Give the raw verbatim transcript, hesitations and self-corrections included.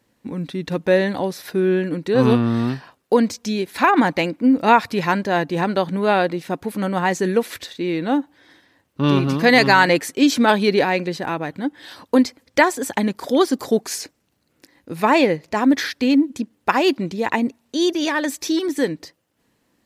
und die Tabellen ausfüllen und so. Mhm. Und die Farmer denken, ach, die Hunter, die haben doch nur, die verpuffen doch nur heiße Luft, die, ne? Die, mhm. die können ja gar nichts. Ich mache hier die eigentliche Arbeit, ne? Und das ist eine große Krux, weil damit stehen die beiden, die ja ein ideales Team sind,